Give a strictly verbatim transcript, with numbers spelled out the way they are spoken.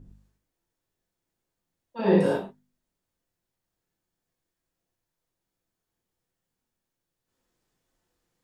对的。